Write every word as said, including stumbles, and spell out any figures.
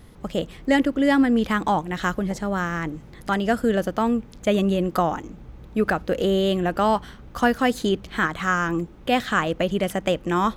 โอเคเรื่องทุกเรื่องมันมีทางออกนะคะคุณชัชวาลตอนนี้ก็คือเราจะต้องใจเย็นๆก่อนอยู่กับตัวเองแล้วก็ค่อยๆ ค, คิดหาทางแก้ไขไปทีละสเต็ปเนาะ